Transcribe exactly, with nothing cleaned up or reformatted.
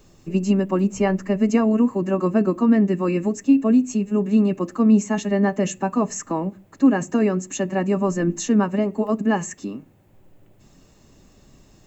Widzimy policjantkę Wydziału Ruchu Drogowego Komendy Wojewódzkiej Policji w Lublinie podkomisarz Renatę Szpakowską, która stojąc przed radiowozem trzyma w ręku odblaski.